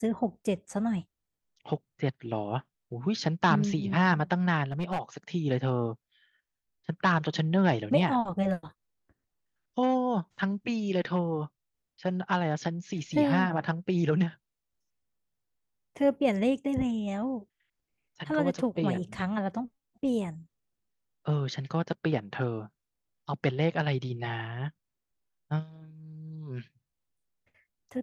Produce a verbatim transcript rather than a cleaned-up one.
ซื้อหกเจ็ดซะหน่อยหกเจ็ดหรออุ้ยฉันตามสี่ห้ามาตั้งนานแล้วไม่ออกสักทีเลยเธอฉันตามจนฉันเหนื่อยแล้วเนี่ยไม่ออกเลยเหรอโอ้ทั้งปีเลยเธอฉันอะไรอะฉันสี่สี่ห้ามาทั้งปีแล้วเนี่ยเธอเปลี่ยนเลขได้แล้วถ้าเราจะถูกหวยอีกครั้งอะเราต้องเปลี่ยนเออฉันก็จะเปลี่ยนเธอเอาเป็นเลขอะไรดีนะอืมเธอ